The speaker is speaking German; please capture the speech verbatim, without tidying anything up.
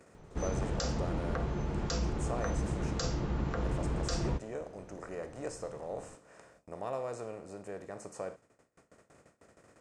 weiß ich, dass deine die Zeit zwischen etwas passiert dir und du reagierst darauf. Normalerweise sind wir die ganze Zeit